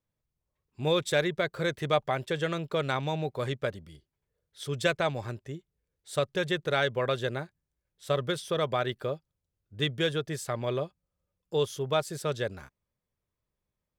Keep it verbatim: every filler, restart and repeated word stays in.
ମୋ ଚାରିପାଖରେ ଥିବା ପାଞ୍ଚ ଜଣଙ୍କ ନାମ ମୁଁ କହିପାରିବି - ସୁଜାତା ମହାନ୍ତି, ସତ୍ୟଜିତ ରାୟ ବଡ଼ଜେନା, ସର୍ବେଶ୍ୱର ବାରିକ, ଦିବ୍ୟଜ୍ୟୋତି ସାମଲ ଓ ସୁବାଶିଷ ଜେନା ।